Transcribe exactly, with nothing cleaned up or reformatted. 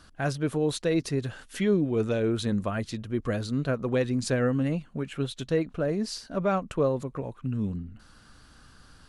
As before stated, few were those invited to be present at the wedding ceremony, which was to take place about twelve o'clock noon.